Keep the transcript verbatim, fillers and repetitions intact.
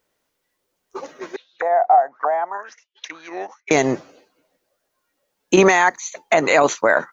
There are grammars to use in Emacs and elsewhere.